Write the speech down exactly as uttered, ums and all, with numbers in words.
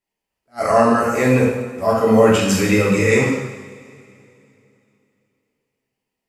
That armor in Arkham Origins video game.